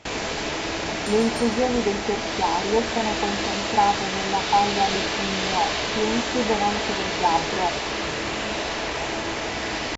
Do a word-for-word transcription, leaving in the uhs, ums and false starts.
Le intrusioni del Terziario sono concentrate nella faglia dei Ciminotti e in sud-ovest del Gabbro.